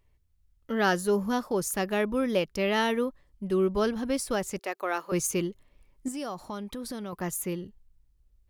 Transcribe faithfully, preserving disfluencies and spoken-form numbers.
ৰাজহুৱা শৌচাগাৰবোৰ লেতেৰা আৰু দুৰ্বলভাৱে চোৱাচিতা কৰা হৈছিল যি অসন্তোষজনক আছিল।